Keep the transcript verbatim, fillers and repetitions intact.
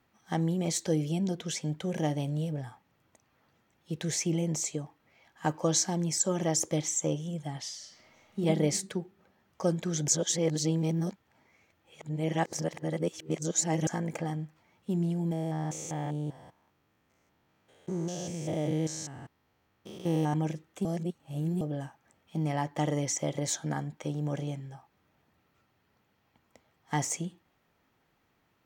A mí me estoy viendo tu cintura de niebla y tu silencio acosa a mis horas perseguidas y eres tú con tus besos y menot de raps verdes besos anclan y mi humedad el amor tímido e niebla en el atardecer resonante y muriendo. Así